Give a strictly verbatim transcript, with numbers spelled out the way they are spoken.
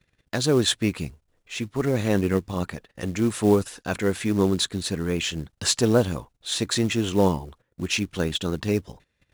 As I was speaking, she put her hand in her pocket and drew forth, after a few moments' consideration, a stiletto six inches long, which she placed on the table.